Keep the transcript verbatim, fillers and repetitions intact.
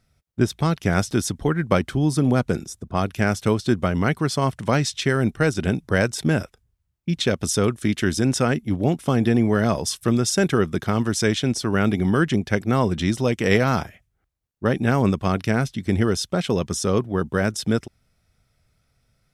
This podcast is supported by Tools and Weapons, the podcast hosted by Microsoft Vice Chair and President Brad Smith. Each episode features insight you won't find anywhere else from the center of the conversation surrounding emerging technologies like A I. Right now on the podcast, you can hear a special episode where Brad Smith